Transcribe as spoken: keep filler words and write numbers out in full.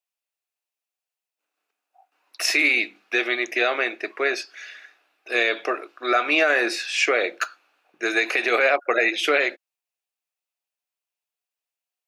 Sí, definitivamente, pues eh, por- la mía es Shrek. Desde que yo vea por ahí Shrek,